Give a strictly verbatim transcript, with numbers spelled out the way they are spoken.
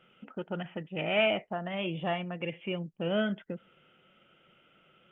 porque eu tô nessa dieta, né? E já emagreci um tanto, que eu